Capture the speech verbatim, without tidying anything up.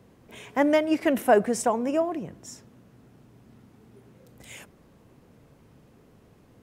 And then you can focus on the audience.